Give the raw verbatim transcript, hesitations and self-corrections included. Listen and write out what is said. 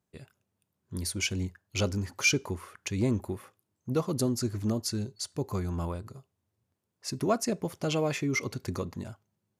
Nie słyszeli żadnych krzyków czy jęków dochodzących w nocy z pokoju małego. Sytuacja powtarzała się już od tygodnia.